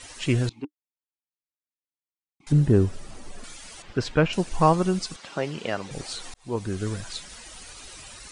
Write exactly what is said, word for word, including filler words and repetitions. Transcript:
she has no can do. The special providence of tiny animals will do the rest.